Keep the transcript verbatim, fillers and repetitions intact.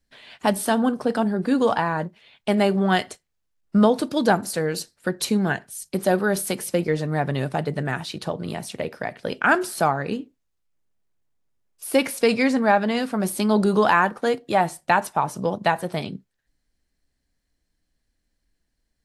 had someone click on her Google ad and they want multiple dumpsters for two months. It's over a six figures in revenue. If I did the math, she told me yesterday correctly. I'm sorry. Six figures in revenue from a single Google ad click? Yes, that's possible. That's a thing.